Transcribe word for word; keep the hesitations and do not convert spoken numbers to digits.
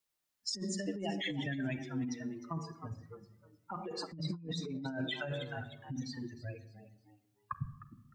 Since a reaction generates unintended consequences, couplets continuously emerge, overlap, and disintegrate.